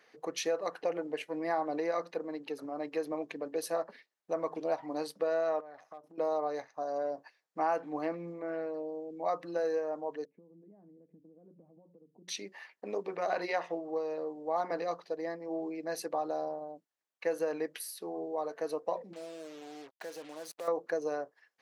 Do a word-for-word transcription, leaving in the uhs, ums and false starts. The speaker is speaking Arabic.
الكوتشيات اكتر لان بشوف ان هي عمليه اكتر من الجزمه. انا الجزمه ممكن بلبسها لما اكون رايح مناسبه، رايح حفله، رايح آه، ميعاد مهم، آه، مقابله مقابله شغل يعني. لكن في الغالب بفضل الكوتشي لانه بيبقى اريح و- وعملي اكتر يعني، ويناسب على كذا لبس وعلى كذا طقم وكذا مناسبه وكذا